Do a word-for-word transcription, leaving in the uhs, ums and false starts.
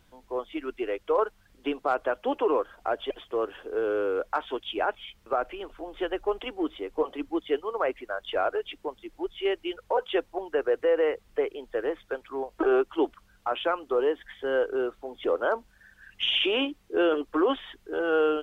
un consiliu director din partea tuturor acestor uh, asociați va fi în funcție de contribuție. Contribuție nu numai financiară, ci contribuție din orice punct de vedere de interes pentru uh, club. Așa îmi doresc să uh, funcționăm și, în plus, uh,